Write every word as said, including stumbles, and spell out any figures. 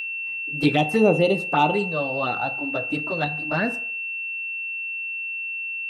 ¿Llegaste a hacer sparring o a, a combatir con alguien más?